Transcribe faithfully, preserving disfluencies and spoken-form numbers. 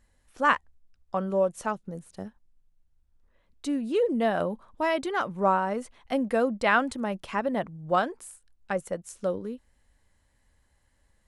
Flat on Lord Southminster. Do you know why I do not rise and go down to my cabin at once? I said slowly.